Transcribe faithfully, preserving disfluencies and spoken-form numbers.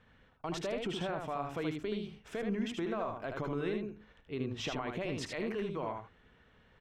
Og en status her fra, fra F B. Fem nye spillere er kommet ind. En jamaikansk angriber,